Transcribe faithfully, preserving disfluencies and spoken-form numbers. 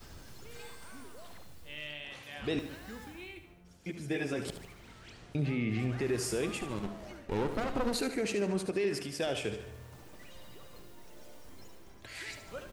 Beleza. Clipes deles aqui de, de interessante, mano. Vou colocar pra você o que eu achei da música deles, o que você acha?